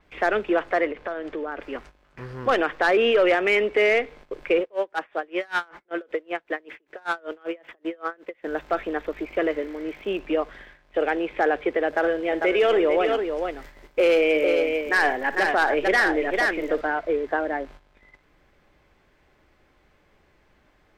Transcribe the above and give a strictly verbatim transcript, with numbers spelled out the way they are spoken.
pensaron que iba a estar el Estado en tu barrio. Uh-huh. Bueno, hasta ahí, obviamente, que oh, casualidad, no lo tenías planificado, no había salido antes en las páginas oficiales del municipio, se organiza a las siete de la tarde un día anterior, digo, bueno, digo, bueno eh, eh, nada, la plaza nada, es la grande, es grande, la Sargento eh, Cabral.